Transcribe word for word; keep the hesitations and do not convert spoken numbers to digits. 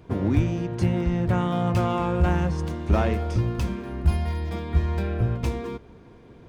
We did on our last flight.